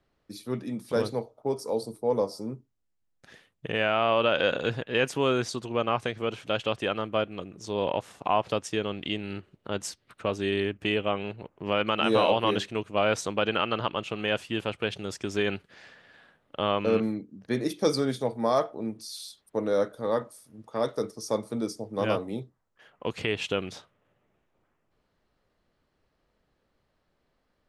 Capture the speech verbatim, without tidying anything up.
Ich würde ihn vielleicht noch kurz außen vor lassen. Ja, oder äh, jetzt, wo ich so drüber nachdenke, würde ich vielleicht auch die anderen beiden dann so auf A platzieren und ihn als quasi B-Rang, weil man einfach Ja, auch noch okay. nicht genug weiß. Und bei den anderen hat man schon mehr vielversprechendes gesehen. Ähm, Ähm, wen ich persönlich noch mag und von der Charak vom Charakter interessant finde, ist noch ja, Nanami. okay, stimmt.